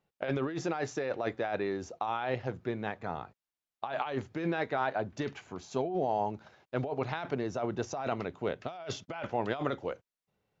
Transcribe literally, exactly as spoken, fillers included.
And the reason I say it like that is I have been that guy. I, I've been that guy. I dipped for so long. And what would happen is I would decide I'm going to quit. Ah, it's bad for me. I'm going to quit.